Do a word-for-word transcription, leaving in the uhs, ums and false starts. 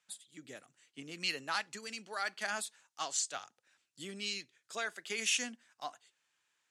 you get them. You need me to not do any broadcasts, I'll stop. You need clarification, I'll,